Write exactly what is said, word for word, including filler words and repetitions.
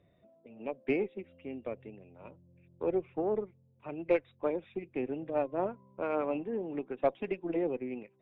பேசிக் scheme பாத்தீங்கன்னா ஒரு four hundred square feet இருந்தாதான் வந்து உங்களுக்கு சப்சிடிக்குள்ளேயே வருவீங்க.